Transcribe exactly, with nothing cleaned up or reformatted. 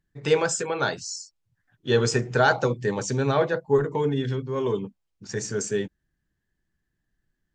temas semanais. E aí você trata o tema semanal de acordo com o nível do aluno. Não sei se você